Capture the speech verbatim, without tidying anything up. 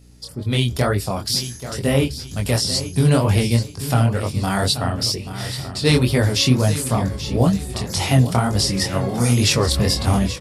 With me, Gary Fox. Today, my guest is Una O'Hagan, the founder of Mars Pharmacy. Today we hear how she went from one to ten pharmacies in a really short space of time.